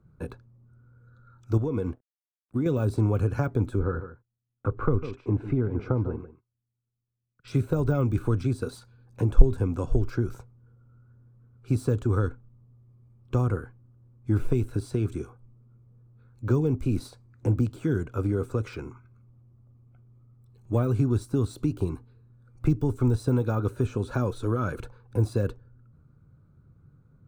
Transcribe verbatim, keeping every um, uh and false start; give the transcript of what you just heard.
The woman, realizing what had happened to her, approached in fear and trembling. She fell down before Jesus and told him the whole truth. He said to her, "Daughter, your faith has saved you. Go in peace and be cured of your affliction." While he was still speaking, people from the synagogue official's house arrived and said,